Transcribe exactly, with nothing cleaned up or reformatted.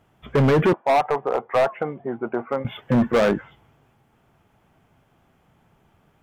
A major part of the attraction is the difference in price.